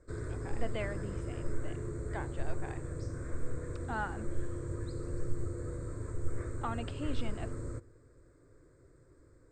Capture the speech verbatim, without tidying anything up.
Okay. That they're the same thing. Gotcha, okay. Um, on occasion, a